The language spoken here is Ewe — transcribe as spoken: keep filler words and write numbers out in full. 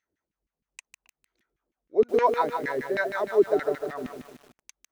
Wodo agble ɖe abotaɖaka me.